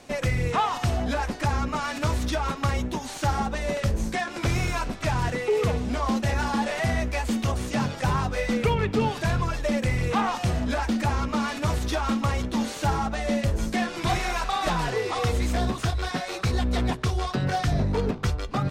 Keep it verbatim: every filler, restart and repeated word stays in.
La cama nos llama y tú sabes que mía te haré. No dejaré que esto se acabe. Te morderé. La cama nos llama y tú sabes que mía te haré. Si sedúceme y dile quién es tu hombre.